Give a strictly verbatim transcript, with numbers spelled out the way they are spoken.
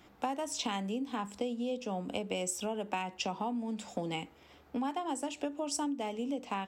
بعد از چندین هفته یه جمعه به اصرار بچه ها موند خونه. اومدم ازش بپرسم دلیل تغییر